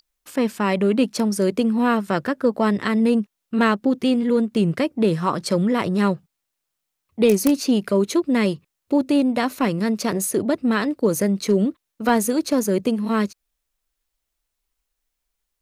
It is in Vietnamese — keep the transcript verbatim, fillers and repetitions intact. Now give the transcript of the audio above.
phe phái đối địch trong giới tinh hoa và các cơ quan an ninh mà Putin luôn tìm cách để họ chống lại nhau. Để duy trì cấu trúc này, Putin đã phải ngăn chặn sự bất mãn của dân chúng và giữ cho giới tinh hoa